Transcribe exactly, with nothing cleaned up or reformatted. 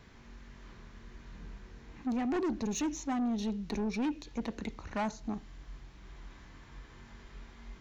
Я буду дружить с вами, жить, дружить, это прекрасно.